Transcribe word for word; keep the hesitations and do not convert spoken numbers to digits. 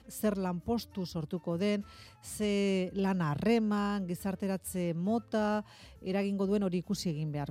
zer lanpostu sortuko den, ze lan harreman, gizarteratze mota, eragingo duen hori ikusi egin behar